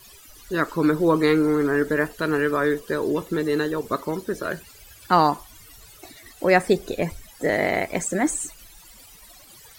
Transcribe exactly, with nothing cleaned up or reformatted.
Jag kommer ihåg en gång när du berättade när du var ute och åt med dina jobbarkompisar. Ja. Och jag fick ett eh, sms.